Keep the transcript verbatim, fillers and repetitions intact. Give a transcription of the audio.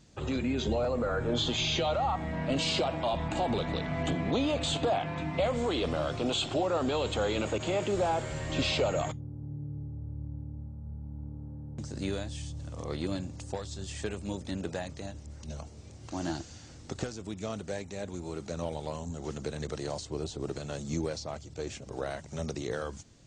Duty as loyal Americans to shut up and shut up publicly. We expect every American to support our military, and if they can't do that, to shut up. The U S or U N forces should have moved into Baghdad? No. Why not? Because if we'd gone to Baghdad, we would have been all alone. There wouldn't have been anybody else with us. It would have been a U S occupation of Iraq. None of the Arab